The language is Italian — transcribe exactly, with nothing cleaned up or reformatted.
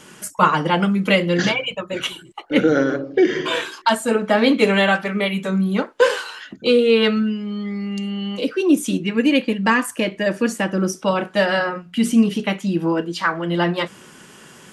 squadra, non mi prendo il merito perché assolutamente non era per merito mio. E, e quindi sì, devo dire che il basket forse è stato lo sport più significativo, diciamo, nella mia